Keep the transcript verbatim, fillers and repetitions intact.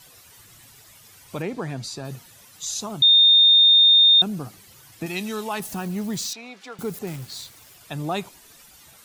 But Abraham said, son, remember that in your lifetime you received your good things, and like